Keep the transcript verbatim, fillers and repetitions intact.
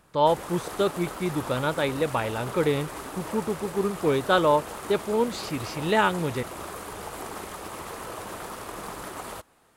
तो पुस्तक विकपी दुकानांत आयिल्ल्या बायलांकडेन टुकूटुकू करून पळयतालो तें पळोवन शिरशिल्लें आंग म्हजें.